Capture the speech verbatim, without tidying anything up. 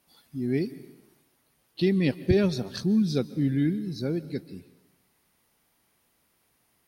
Ivez, kemer perzh ar c'houlzad ulul zavet ganti.